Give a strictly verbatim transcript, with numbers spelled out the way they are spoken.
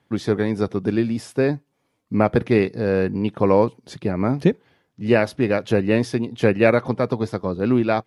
lui si è organizzato delle liste, ma perché eh, Niccolò si chiama? Sì. Gli ha spiegato, cioè gli ha, insegn- cioè gli ha raccontato questa cosa e lui l'ha